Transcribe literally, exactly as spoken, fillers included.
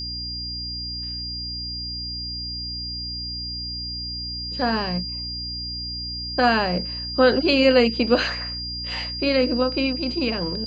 ใช่ใช่เพราะพี่ก็เลยคิดว่าพี่เลยคิดว่าพี่พี่เถียง